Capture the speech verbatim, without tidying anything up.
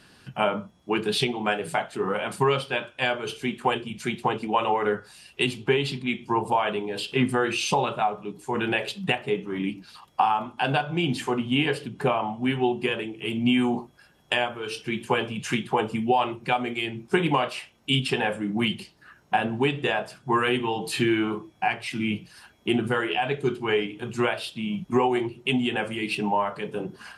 um, with a single manufacturer. And for us, that Airbus three twenty, three twenty-one order is basically providing us a very solid outlook for the next decade, really. Um, and that means for the years to come, we will getting a new Airbus three twenty, three twenty-one coming in pretty much each and every week. And with that, we're able to actually, in a very adequate way, address the growing Indian aviation market. And